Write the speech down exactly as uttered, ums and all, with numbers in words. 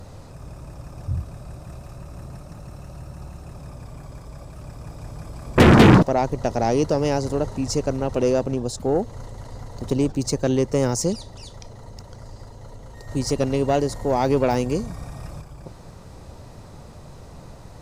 पर आके टकराई तो हमें यहाँ से थोड़ा पीछे करना पड़ेगा अपनी बस को। तो चलिए पीछे कर लेते हैं यहाँ से। पीछे करने के बाद इसको आगे बढ़ाएंगे।